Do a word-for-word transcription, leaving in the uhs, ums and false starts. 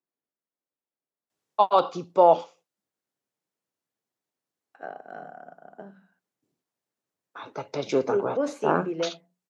O tipo Uhm a t'è piaciuta questa? Impossibile.